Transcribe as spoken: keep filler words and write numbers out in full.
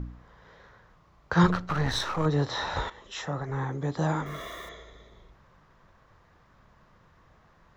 Как происходит черная беда?